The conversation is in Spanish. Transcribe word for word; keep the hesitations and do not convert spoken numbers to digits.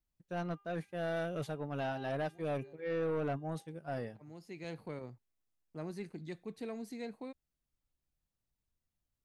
Esta da nostalgia, o sea, como la, la gráfica del juego, la música. Ah, ya. La música del juego. La música, yo escucho la música del juego